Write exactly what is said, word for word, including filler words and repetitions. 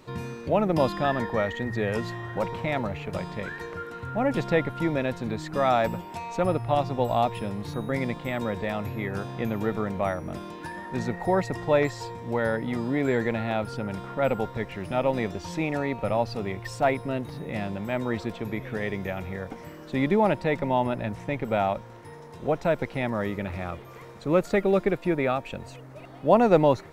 One of the most common questions is, what camera should I take? I want to just take a few minutes and describe some of the possible options for bringing a camera down here in the river environment. This is of course a place where you really are going to have some incredible pictures, not only of the scenery, but also the excitement and the memories that you'll be creating down here. So you do want to take a moment and think about what type of camera are you going to have. So let's take a look at a few of the options. One of the most